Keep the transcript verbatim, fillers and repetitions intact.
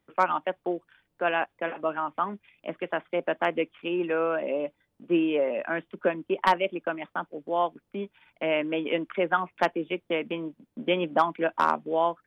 faire en fait pour colla- collaborer ensemble? Est-ce que ça serait peut-être de créer là euh, des euh, un sous-comité avec les commerçants pour voir aussi, euh, mais une présence stratégique bien, bien évidente là, à avoir